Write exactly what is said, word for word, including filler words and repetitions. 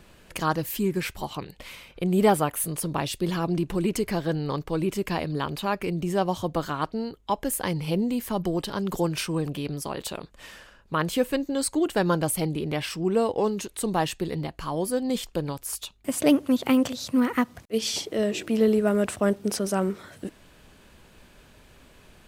Gerade viel gesprochen. In Niedersachsen zum Beispiel haben die Politikerinnen und Politiker im Landtag in dieser Woche beraten, ob es ein Handyverbot an Grundschulen geben sollte. Manche finden es gut, wenn man das Handy in der Schule und zum Beispiel in der Pause nicht benutzt. Es lenkt mich eigentlich nur ab. Ich äh, spiele lieber mit Freunden zusammen.